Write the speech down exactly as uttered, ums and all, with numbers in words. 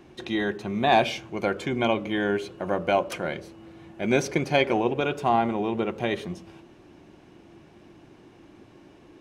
gear to mesh with our two metal gears of our belt trays. And this can take a little bit of time and a little bit of patience.